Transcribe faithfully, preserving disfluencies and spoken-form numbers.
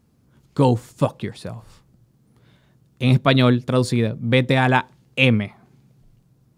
Go fuck yourself. En español, traducida, vete a la M.